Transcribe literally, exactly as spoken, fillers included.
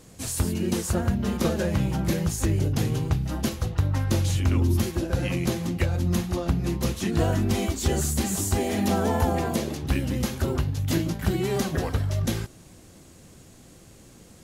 Sweet as honey, but I ain't gonna say a name. She knows that I ain't got no money, but she love me just the same. Oh, baby, go drink clear water.